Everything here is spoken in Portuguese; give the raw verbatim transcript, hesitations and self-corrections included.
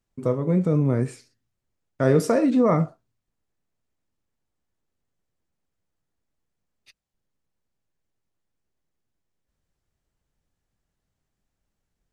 Não tava aguentando mais. Aí eu saí de lá.